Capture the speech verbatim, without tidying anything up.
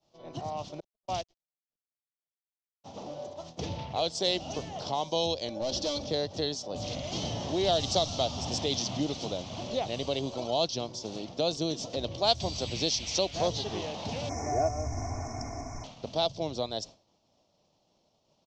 And, uh, but I would say for combo and rushdown characters, like we already talked about this, the stage is beautiful then. Yeah. And anybody who can wall jump, so it does do it, and the platforms are positioned so perfectly. Yeah. The platforms on that